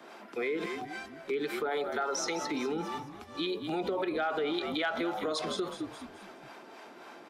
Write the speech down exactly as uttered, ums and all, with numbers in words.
com ele. Ele foi a entrada cento e um. E muito obrigado aí e até o próximo sorteio.